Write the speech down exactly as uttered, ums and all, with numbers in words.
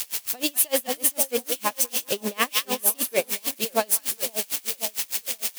But he says that this has been kept a national secret because